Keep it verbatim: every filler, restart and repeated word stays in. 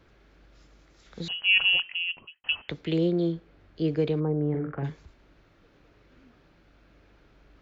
выступлений Игоря Маменко.